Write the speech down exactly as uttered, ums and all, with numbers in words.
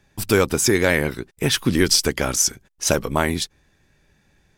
O Toyota C H R é escolher destacar-se. Saiba mais